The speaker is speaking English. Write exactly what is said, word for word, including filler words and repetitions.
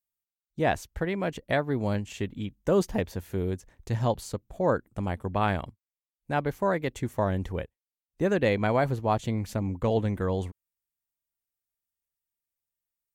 Yes, pretty much everyone should eat those types of foods to help support the microbiome. Now, before I get too far into it, the other day my wife was watching some Golden Girls